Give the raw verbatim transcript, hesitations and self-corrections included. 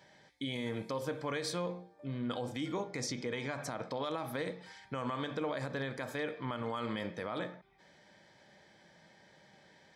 Y entonces por eso mmm, os digo que si queréis gastar todas las B, normalmente lo vais a tener que hacer manualmente, ¿vale?